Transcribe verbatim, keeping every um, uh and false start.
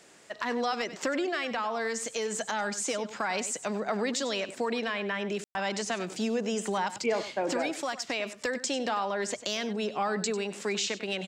I love it. thirty-nine dollars is our sale price, originally at forty-nine ninety-five. I just have a few of these left. So Three good. flex pay of thirteen dollars, and we are doing free shipping and